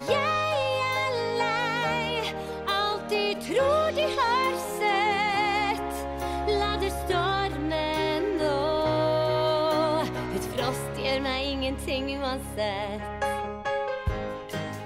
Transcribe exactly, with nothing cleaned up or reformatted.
Jeg er lei alt de tror de har sett. La det storme nå. Et frost gjør meg ingenting uansett.